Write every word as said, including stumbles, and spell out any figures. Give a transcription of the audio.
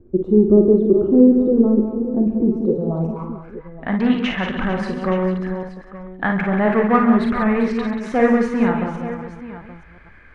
The two brothers were clothed alike and feasted alike, and each had a purse of gold, and whenever one was praised, so was the other.